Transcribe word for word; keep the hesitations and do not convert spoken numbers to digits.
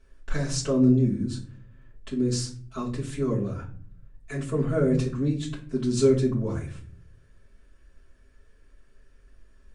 passed on the news to Miss Altifiorla, and from her it had reached the deserted wife.